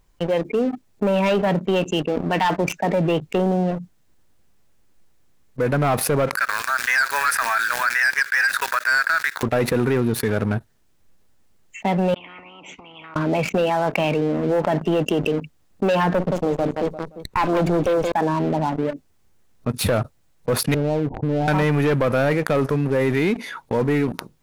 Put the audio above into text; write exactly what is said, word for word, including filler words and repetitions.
नहीं करती। नेहा ही करती है चीटिंग, बट आप उसका तो देखते ही नहीं है। बेटा मैं आपसे बात कर रहा हूँ ना, नेहा को मैं संभाल लूंगा। नेहा के पेरेंट्स को बताया था अभी कुटाई चल रही होगी उसके घर में। सर नेहा नहीं, स्नेहा, मैं स्नेहा का कह रही हूँ, वो करती है चीटिंग। नेहा तो कुछ नहीं करती, आपने झूठे उसका नाम लगा दिया। अच्छा, उसने नेहा ने मुझे बताया कि कल तुम गई थी, वो भी